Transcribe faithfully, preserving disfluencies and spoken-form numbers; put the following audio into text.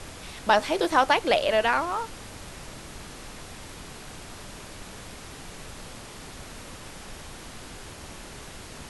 Bạn thấy tôi thao tác lẹ rồi đó.